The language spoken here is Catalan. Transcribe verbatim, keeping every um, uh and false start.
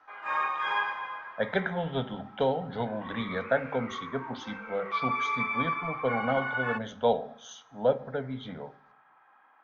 Aquest rodoductor jo voldria, tant com siga possible, substituir-lo per un altre de més dolç: la previsió.